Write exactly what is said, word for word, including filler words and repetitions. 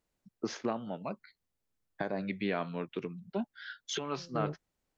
ıslanmamak herhangi bir yağmur durumunda. Hı Sonrasında hı. artık